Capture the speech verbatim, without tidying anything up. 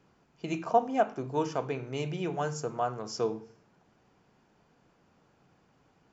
he did call me up to go shopping maybe once a month or so